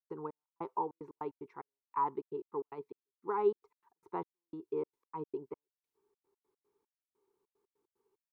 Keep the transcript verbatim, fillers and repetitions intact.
and where I always like to try to advocate for what I think is right, especially if I think that